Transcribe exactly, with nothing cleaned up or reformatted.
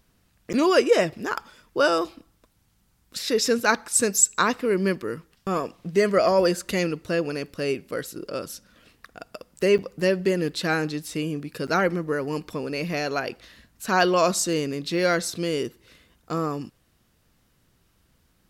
You know what? Yeah, nah. Well, shit, since I since I can remember, um, Denver always came to play when they played versus us. Uh, they've they've been a challenging team because I remember at one point when they had like Ty Lawson and J R. Smith. Um,